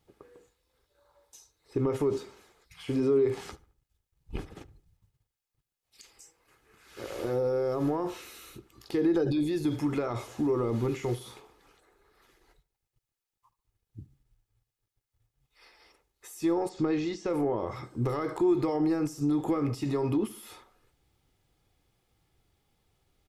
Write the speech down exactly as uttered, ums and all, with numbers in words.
C'est ma faute. Je suis désolé. Euh, à moi. Quelle est la devise de Poudlard? Ouh là là, bonne chance. Science, magie, savoir. Draco dormiens nuquam tiliandus.